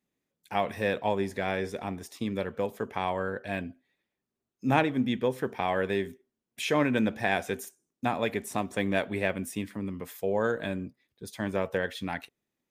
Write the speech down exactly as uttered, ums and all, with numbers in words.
out hit all these guys on this team that are built for power, and not even be built for power. They've shown it in the past. It's not like it's something that we haven't seen from them before, and just turns out they're actually not